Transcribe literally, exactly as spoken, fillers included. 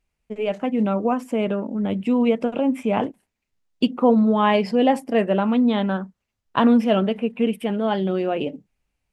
ese día cayó un aguacero, una lluvia torrencial, y como a eso de las tres de la mañana anunciaron de que Cristian Nodal no iba a ir.